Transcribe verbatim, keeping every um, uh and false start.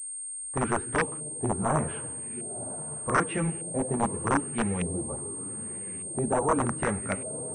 Ты жесток, ты знаешь. Впрочем, это ведь был и мой выбор. Ты доволен тем, как